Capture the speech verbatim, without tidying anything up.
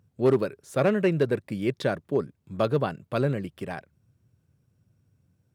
ஒருவர் சரணடைந்ததற்கு ஏற்றாற்போல் பகவான் பலனளிக்கிறார்.